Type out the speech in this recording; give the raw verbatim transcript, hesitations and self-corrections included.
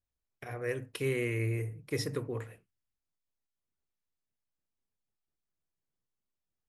A ver qué, qué se te ocurre.